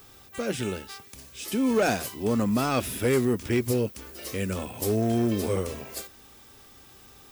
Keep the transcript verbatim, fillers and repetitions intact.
specialist. Stu Rat, one of my favorite people in the whole world.